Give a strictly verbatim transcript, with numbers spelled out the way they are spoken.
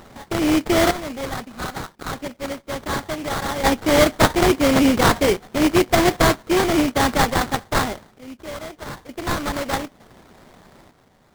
चोरों ने बोला धावा, आखिर पुलिस प्रशासन द्वारा यह चोर पकड़े क्यों नहीं जाते, इनकी तह तक क्यों नहीं जांचा जा सकता है। इन चोरों का इतना मनोबल